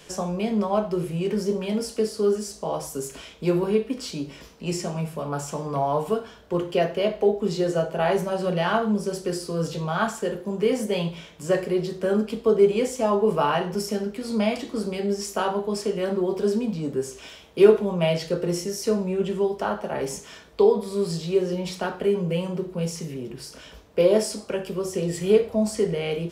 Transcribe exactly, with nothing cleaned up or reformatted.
menor do vírus e menos pessoas expostas. E eu vou repetir, isso é uma informação nova, porque até poucos dias atrás nós olhávamos as pessoas de máscara com desdém, desacreditando que poderia ser algo válido, sendo que os médicos mesmos estavam aconselhando outras medidas. Eu, como médica, preciso ser humilde e voltar atrás. Todos os dias a gente está aprendendo com esse vírus. Peço para que vocês reconsiderem